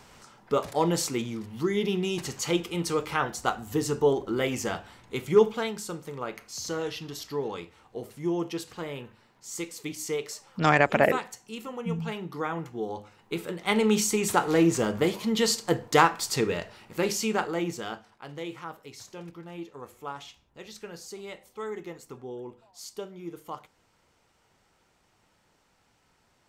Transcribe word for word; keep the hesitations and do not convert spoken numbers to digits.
But honestly, you really need to take into account that visible laser. If you're playing something like Search and Destroy, or if you're just playing six v six, no era para in fact, even when you're playing Ground War, if an enemy sees that laser, they can just adapt to it. If they see that laser and they have a stun grenade or a flash, they're just going to see it, throw it against the wall, stun you the fuck.